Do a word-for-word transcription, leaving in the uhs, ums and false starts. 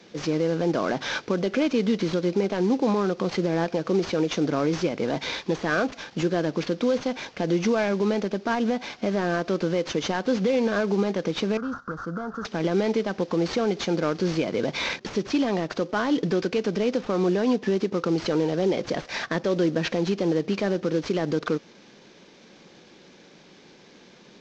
zgjedhjeve vendore, por dekreti i dytë i zotit Meta nuk u morë në konsiderat nga Komisioni Qendror i Zgjedhjeve. Në seancë, gjykata kushtetuese ka dëgjuar argumentet e palëve edhe ato të vetë shoqatës deri në argumentet e qeverisë, presidencës, parlamentit apo Komisionit Qendror të Zgjedhjeve. Secila nga këto palë do të ketë drejtë të formulojë një pyetje për Komisionin e Venecias. Ato do i bashkangjiten edhe pikave për të cilat do të kërkojnë